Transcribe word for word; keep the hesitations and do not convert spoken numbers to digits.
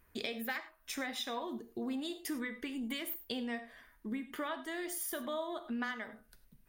the exact threshold, we need to repeat this in a reproducible manner.